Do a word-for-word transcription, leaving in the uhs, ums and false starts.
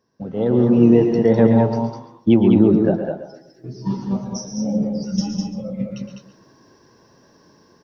Mulewi w'i Betelehemu y'i Buyuda,